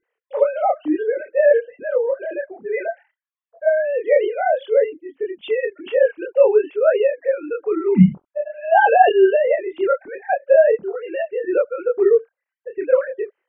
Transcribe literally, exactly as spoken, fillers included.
ولا في المدارس ولا لكم كبيرة جاي مع شوية استرتشات وشاف نطول شوية الكلام ده كله على الأقل يعني سيبك من حتى يدور إلى هذه الأفلام ده كله لازم لو حسب